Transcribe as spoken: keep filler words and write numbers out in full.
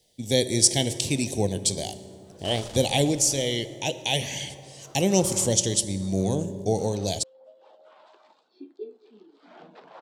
that is kind of kitty corner to that. All right. That I would say, I, I, I don't know if it frustrates me more or, or less.